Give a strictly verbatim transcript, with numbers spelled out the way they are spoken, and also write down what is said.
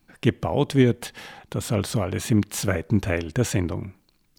gebaut wird. Das also alles im zweiten Teil der Sendung.